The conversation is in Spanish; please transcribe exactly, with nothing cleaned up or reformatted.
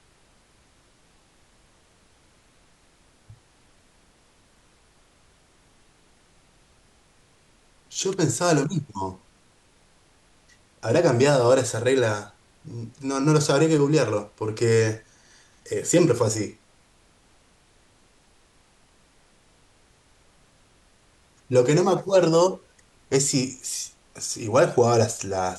Yo pensaba lo mismo. ¿Habrá cambiado ahora esa regla? No, no lo sabría que googlearlo, porque eh, siempre fue así. Lo que no me acuerdo es si, si- si igual jugaba las, las